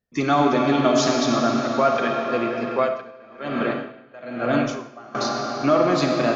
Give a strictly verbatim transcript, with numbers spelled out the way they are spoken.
dinou de mil nou-cents noranta-quatre, de vint-i-quatre de novembre, d'arrendaments urbans, normes imperatives.